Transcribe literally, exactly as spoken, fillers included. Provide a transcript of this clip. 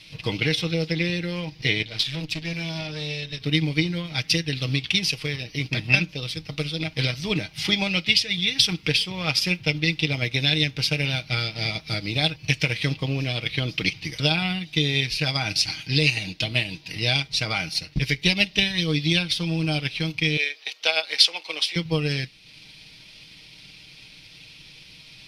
Congreso de Hoteleros, eh, la Asociación Chilena de, de Turismo vino, H del dos mil quince, fue impactante, uh-huh. doscientas personas en las dunas. Fuimos noticias y eso empezó a hacer también que la maquinaria empezara a, a, a mirar esta región como una región turística. ¿Verdad? Que se avanza, lentamente, ya se avanza. Efectivamente, hoy día somos una región que está, somos conocidos por... Eh,